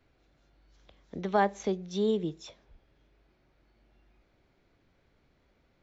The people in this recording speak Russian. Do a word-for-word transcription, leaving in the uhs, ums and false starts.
двадцать девять